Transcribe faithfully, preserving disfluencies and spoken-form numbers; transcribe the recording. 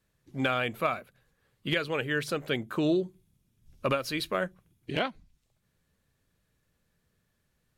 nine five. You guys want to hear something cool about C Spire? Yeah.